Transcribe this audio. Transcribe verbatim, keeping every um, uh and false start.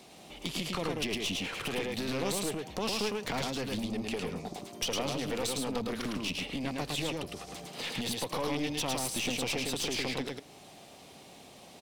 I kilkoro dzieci, które gdy dorosły, poszły każde w innym kierunku. Przeważnie wyrosły na dobrych ludzi i na patriotów. Niespokojny czas tysiąc osiemset sześćdziesiątego